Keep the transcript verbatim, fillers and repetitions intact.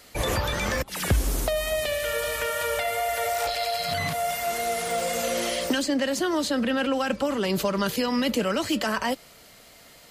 Nos interesamos en primer lugar por la información meteorológica.